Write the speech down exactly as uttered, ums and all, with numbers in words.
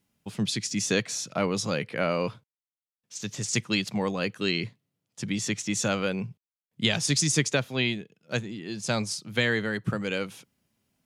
from sixty-six, I was like, oh, statistically, it's more likely to be sixty-seven. Yeah, sixty-six definitely, I th- it sounds very, very primitive.